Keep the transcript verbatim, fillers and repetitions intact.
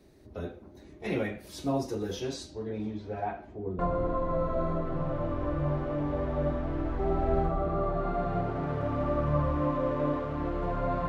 But anyway, smells delicious. We're going to use that for the...